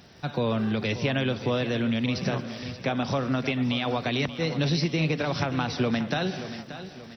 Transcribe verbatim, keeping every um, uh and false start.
con lo que decían hoy los jugadores del Unionistas, que a lo mejor no tienen ni agua caliente. No sé si tienen que trabajar más lo mental